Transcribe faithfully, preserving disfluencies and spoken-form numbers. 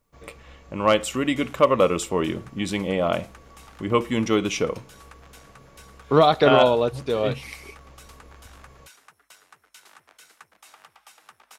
and writes really good cover letters for you using A I. We hope you enjoy the show. Rock and roll, uh, let's do it.